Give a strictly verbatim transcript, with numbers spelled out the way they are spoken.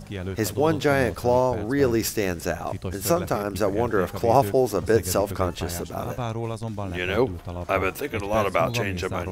His one giant claw really stands out, and sometimes I wonder if Clawful's a bit self-conscious about it. You know, I've been thinking a lot about changing my